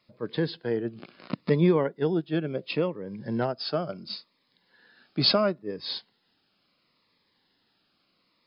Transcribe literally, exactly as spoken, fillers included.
participated, then you are illegitimate children and not sons. Beside this,